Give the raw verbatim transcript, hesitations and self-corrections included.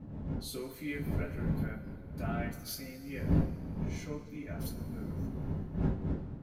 Sophia Frederica died the same year, shortly after the move.